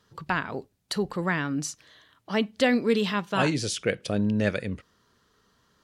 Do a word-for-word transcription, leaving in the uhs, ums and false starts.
talk about, talk around. I don't really have that. I use a script. I never improv.